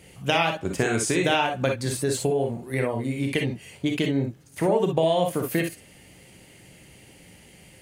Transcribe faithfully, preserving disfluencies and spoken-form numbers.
that, the Tennessee, that, but just this whole, you know, you, you can you can throw the ball for fifty.